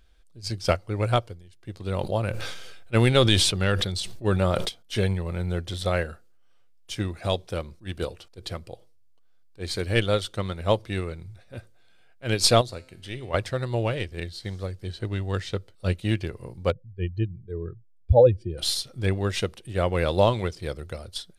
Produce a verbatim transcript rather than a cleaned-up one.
It's exactly what happened. These people didn't want it. And we know these Samaritans were not genuine in their desire to help them rebuild the temple. They said, hey, let's come and help you. And and it sounds like, gee, why turn them away? They seems like they said, we worship like you do. But they didn't. They were polytheists. They worshipped Yahweh along with the other gods.